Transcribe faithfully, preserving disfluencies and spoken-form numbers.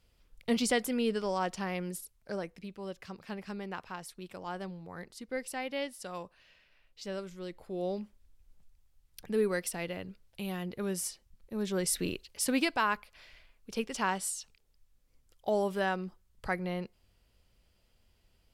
And she said to me that a lot of times, or like the people that come kind of come in that past week, a lot of them weren't super excited. So she said that was really cool that we were excited, and it was it was really sweet. So we get back, we take the test, all of them pregnant.